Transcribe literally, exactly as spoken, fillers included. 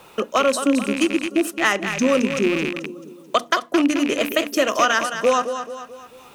oro suudu ɗiɗi pufɗaaɗi jooni jooni o takkondirɗi e feccere oras gooto